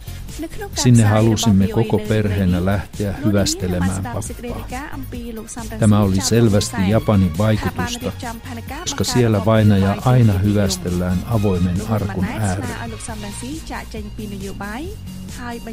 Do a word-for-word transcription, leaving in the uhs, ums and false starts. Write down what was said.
Sinne halusimme koko perheenä lähteä hyvästelemään pappaa. Tämä oli selvästi Japanin vaikutusta, koska siellä vainaja aina hyvästellään avoimen arkun äärellä.